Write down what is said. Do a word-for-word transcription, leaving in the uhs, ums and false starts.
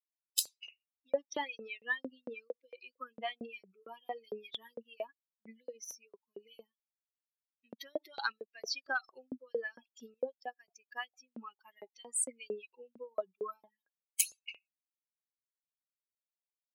Nyota yenye rangi nyeupe iko ndani ya duara lenye rangi ya bluu isiyokolea. Mtoto amepachika umbo la kinyota katikati mwa karatasi lenye umbo wa duara.